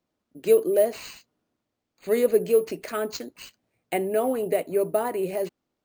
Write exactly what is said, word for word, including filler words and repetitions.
guiltless, free of a guilty conscience, and knowing that your body has